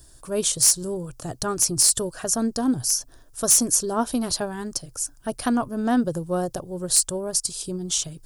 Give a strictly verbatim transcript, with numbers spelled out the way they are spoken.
Gracious Lord, that dancing stork has undone us, for since laughing at her antics, I cannot remember the word that will restore us to human shape.